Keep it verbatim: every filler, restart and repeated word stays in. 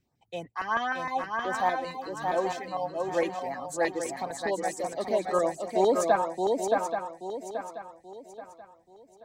And I was having emotional breakdowns. I just kind of told myself, okay, girl, full stop, full stop, full stop, full stop, full stop.